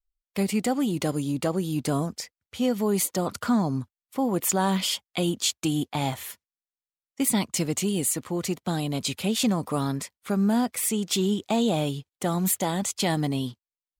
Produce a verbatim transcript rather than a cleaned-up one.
Go to www.peervoice.com forward slash HDF. This activity is supported by an educational grant from Merck C G A A, Darmstadt, Germany.